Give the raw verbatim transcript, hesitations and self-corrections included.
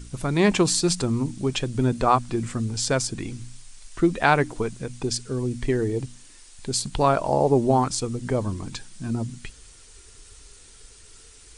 The financial system, which had been adopted from necessity, proved adequate at this early period to supply all the wants of the government and of the people.